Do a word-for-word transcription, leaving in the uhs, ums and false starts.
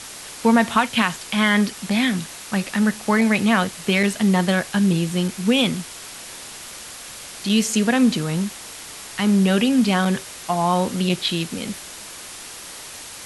for my podcast. And bam, like I'm recording right now. There's another amazing win. Do you see what I'm doing? I'm noting down all the achievements.